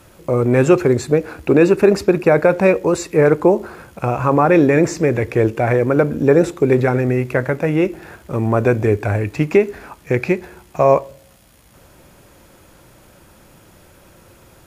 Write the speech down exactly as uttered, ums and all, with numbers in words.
नेजोफेरिंक्स में, तो नेजोफेरिंक्स फिर क्या करता है, उस एयर को आ, हमारे लेरिंक्स में धकेलता है, मतलब लेरिंक्स को ले जाने में क्या करता है, ये आ, मदद देता है। ठीक है, देखिए